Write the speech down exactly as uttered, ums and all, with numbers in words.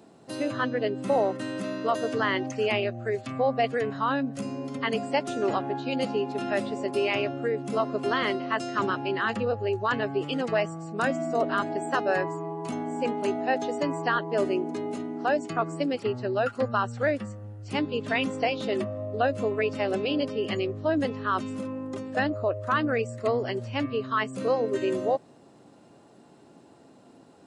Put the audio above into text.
two hundred four. Block of land, D A-approved four-bedroom home. An exceptional opportunity to purchase a D A-approved block of land has come up in arguably one of the Inner West's most sought-after suburbs. Simply purchase and start building. Close proximity to local bus routes, Tempe train station, local retail amenity and employment hubs, Ferncourt Primary School and Tempe High School within walk